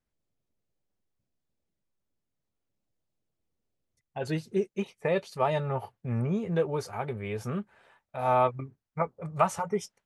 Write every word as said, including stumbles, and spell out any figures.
Also ich, ich ich selbst war ja noch nie in der U S A gewesen. Ähm, was hat dich,